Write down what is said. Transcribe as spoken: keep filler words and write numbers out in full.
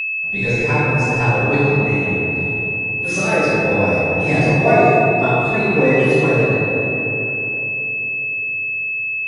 because he happens to have a wicked name. Besides, boy, he has a wife on three voyages with him.